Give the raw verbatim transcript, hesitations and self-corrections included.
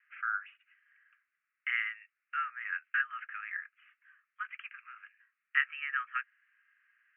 first. And, oh man, I love coherence. Let's keep it moving. At the end, I'll talk...